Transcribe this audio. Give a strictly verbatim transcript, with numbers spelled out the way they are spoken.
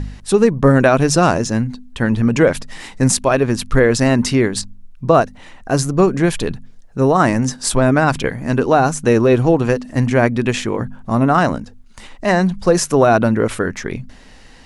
So they burned out his eyes and turned him adrift, in spite of his prayers and tears. But, as the boat drifted, the lions swam after, and at last they laid hold of it and dragged it ashore on an island, and placed the lad under a fir tree.